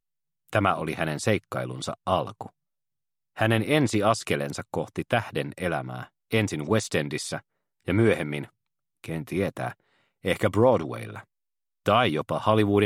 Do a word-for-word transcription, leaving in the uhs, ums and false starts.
Tämä oli hänen seikkailunsa alku. Hänen ensiaskelensa kohti tähden elämää, ensin West Endissä ja myöhemmin, ken tietää, ehkä Broadwaylla, tai jopa Hollywoodin